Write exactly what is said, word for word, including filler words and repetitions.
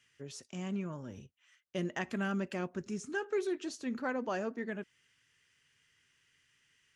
annually in economic output. These numbers are just incredible. I hope you're going to